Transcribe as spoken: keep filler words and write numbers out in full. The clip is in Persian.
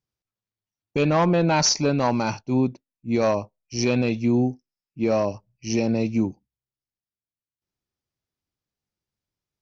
به نام نسل نامحدود یا ژن یو یا ژن یو